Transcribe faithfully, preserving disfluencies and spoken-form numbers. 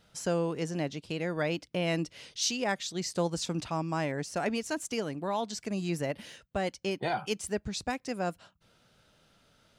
So is an educator, right? And she actually stole this from Tom Myers. So, I mean, it's not stealing. We're all just going to use it. But it yeah. it's the perspective of,